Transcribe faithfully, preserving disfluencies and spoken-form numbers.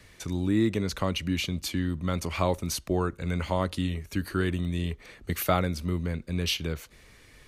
to the league and his contribution to mental health in sport and in hockey through creating the McFadden's Movement initiative.